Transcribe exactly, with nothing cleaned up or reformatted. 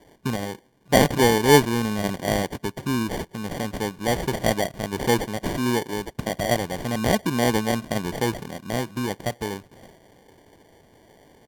you know, that's where it is leaning on uh, expertise in the sense of let's just have that conversation, let's see what would ahead of us. And it might be more than one conversation. It might be a couple of